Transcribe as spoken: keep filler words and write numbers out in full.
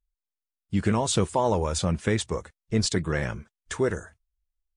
You can also follow us on Facebook, Instagram, Twitter.